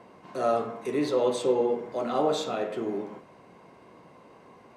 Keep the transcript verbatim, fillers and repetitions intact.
Uh, it is also on our side to